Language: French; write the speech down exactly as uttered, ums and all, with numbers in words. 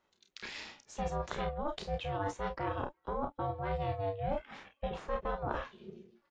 Ces entraînements, qui durent cinq heures, ont en moyenne lieu une fois par mois.